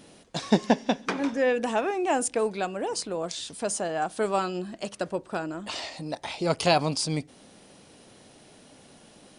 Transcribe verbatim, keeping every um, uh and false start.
Men du, det här var en ganska oglamorös loge, får jag säga, för att vara en äkta popstjärna. Nej, jag kräver inte så mycket.